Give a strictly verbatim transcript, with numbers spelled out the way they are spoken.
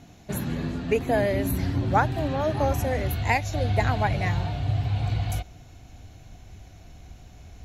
because Rockin' Roller Coaster is actually down right now.